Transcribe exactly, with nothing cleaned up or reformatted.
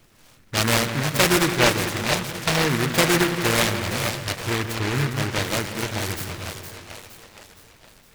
만약 일 자리를 구하고 있으면 상호 일 자리를 구해야 하는 더 좋은 결과가 있기를 바라겠습니다.